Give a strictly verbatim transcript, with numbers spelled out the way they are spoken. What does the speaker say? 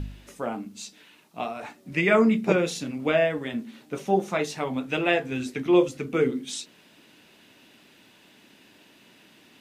France. Uh, the only person wearing the full face helmet, the leathers, the gloves, the boots,